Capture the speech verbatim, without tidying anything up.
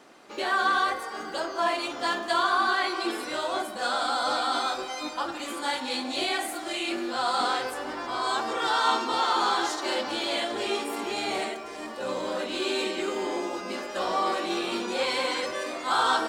Пять говорит о дальних звездах, а признания не слыхать, а ромашка белый цвет, то ли любит, то ли нет, а